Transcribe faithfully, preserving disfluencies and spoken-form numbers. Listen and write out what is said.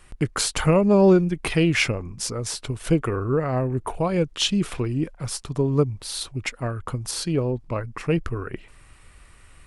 External indications as to figure are required chiefly as to the limbs, which are concealed by drapery.